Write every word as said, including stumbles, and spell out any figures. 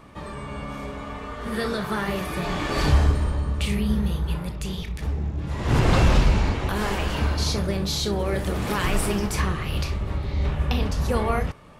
The Leviathan, dreaming in the deep. I shall ensure the rising tide, and your